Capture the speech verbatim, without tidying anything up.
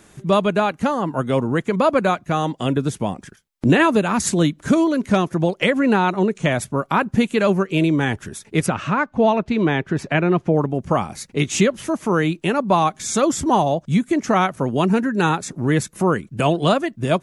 Bubba dot com or go to Rick and Bubba dot com under the sponsors. Now that I sleep cool and comfortable every night on a Casper, I'd pick it over any mattress. It's a high-quality mattress at an affordable price. It ships for free in a box so small you can try it for one hundred nights risk-free. Don't love it? They'll